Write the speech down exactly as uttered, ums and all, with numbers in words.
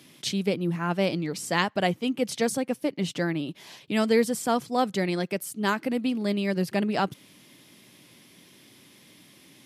achieve it and you have it and you're set. But I think it's just like a fitness journey. You know, there's a self-love journey. Like, it's not going to be linear. There's going to be ups.